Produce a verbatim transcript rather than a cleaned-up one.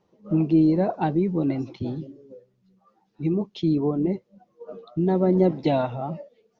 mbwira abibone nti ntimukibone n abanyabyaha